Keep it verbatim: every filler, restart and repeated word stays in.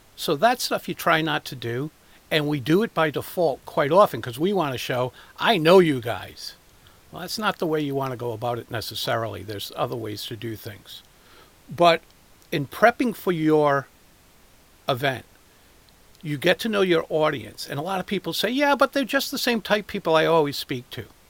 So that's stuff you try not to do. And we do it by default quite often because we want to show, I know you guys. Well, that's not the way you want to go about it necessarily. There's other ways to do things. But in prepping for your event, you get to know your audience. And a lot of people say, yeah, but they're just the same type people I always speak to.